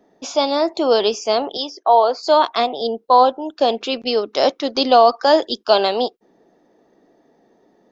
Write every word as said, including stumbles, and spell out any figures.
Seasonal tourism is also an important contributor to the local economy.